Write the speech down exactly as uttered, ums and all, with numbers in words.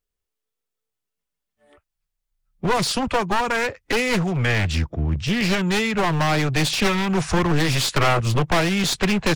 O assunto agora é erro médico. De janeiro a maio deste ano foram registrados no país trinta